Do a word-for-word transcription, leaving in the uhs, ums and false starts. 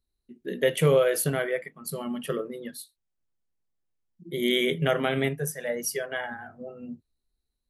De de hecho, es una bebida que consumen mucho los niños y normalmente se le adiciona un,